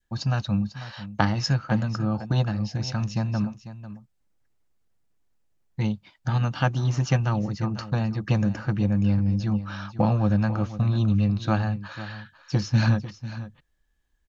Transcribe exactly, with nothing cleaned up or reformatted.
我是那种白色和那个灰蓝色相间的嘛。对，然后呢，他第一次见到我就突然就变得特别的粘人，就往我的那个风衣里面钻，就是